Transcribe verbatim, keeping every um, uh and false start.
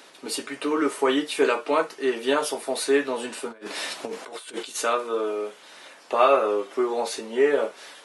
mais c'est plutôt le foyer qui fait la pointe et vient s'enfoncer dans une femelle. Donc pour ceux qui ne savent euh, pas, euh, vous pouvez vous renseigner.